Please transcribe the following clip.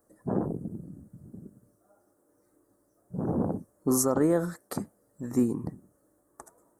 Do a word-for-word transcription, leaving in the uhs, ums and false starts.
Ẓriɣ-k din.